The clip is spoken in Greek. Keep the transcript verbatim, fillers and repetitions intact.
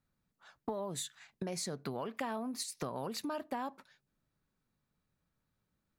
Πώς? Μέσω του All Counts στο All Smart App